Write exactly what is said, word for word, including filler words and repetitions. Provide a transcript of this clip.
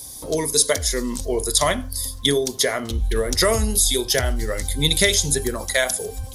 all of the spectrum all of the time. You'll jam your own drones, you'll jam your own communications if you're not careful.